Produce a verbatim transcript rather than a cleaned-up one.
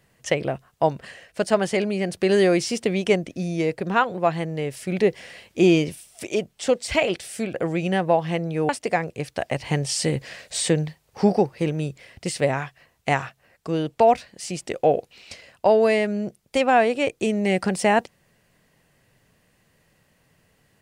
taler om. For Thomas Helmig, han spillede jo i sidste weekend i København, hvor han øh, fyldte et, et totalt fyldt arena, hvor han jo første gang efter, at hans øh, søn Hugo Helmig desværre er gået bort sidste år. Og øh, det var jo ikke en øh, koncert